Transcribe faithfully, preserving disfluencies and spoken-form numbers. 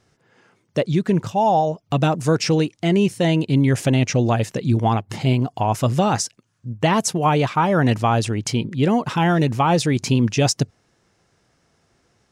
that you can call about virtually anything in your financial life that you want to ping off of us. That's why you hire an advisory team. You don't hire an advisory team just to